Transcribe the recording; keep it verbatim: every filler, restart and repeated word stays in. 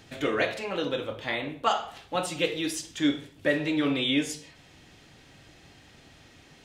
Directing, a little bit of a pain, but once you get used to bending your knees